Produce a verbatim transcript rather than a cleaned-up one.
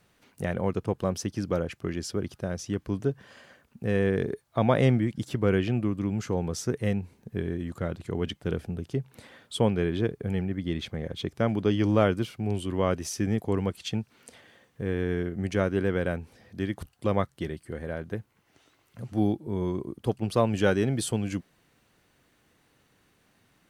Yani orada toplam sekiz baraj projesi var. iki tanesi yapıldı. Ee, ama en büyük iki barajın durdurulmuş olması en e, yukarıdaki Ovacık tarafındaki son derece önemli bir gelişme gerçekten. Bu da yıllardır Munzur Vadisi'ni korumak için e, mücadele verenleri kutlamak gerekiyor herhalde. Bu e, toplumsal mücadelenin bir sonucu.